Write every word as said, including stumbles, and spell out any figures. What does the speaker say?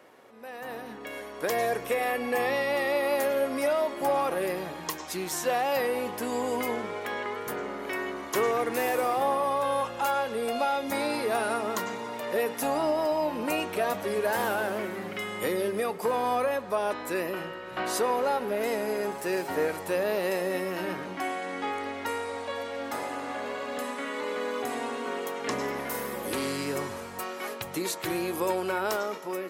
Perché nel mio cuore ci sei tu, tornerò anima mia e tu mi capirai, e il mio cuore batte solamente per te. Io ti scrivo una poesia.